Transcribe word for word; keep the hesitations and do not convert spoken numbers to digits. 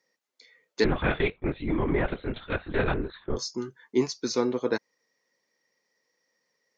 Dennoch erregten sie immer mehr das Interesse der Landesfürsten, insbesondere der